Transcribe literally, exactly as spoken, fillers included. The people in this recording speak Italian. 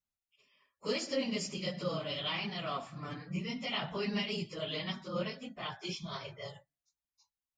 Questo investigatore, Rainer Hoffmann, diventerà poi marito e allenatore di Patty Schnyder.